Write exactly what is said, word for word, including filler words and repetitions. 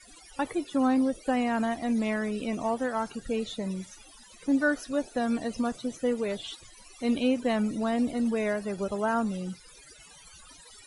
I could join with Diana and Mary in all their occupations, converse with them as much as they wished, and aid them when and where they would allow me.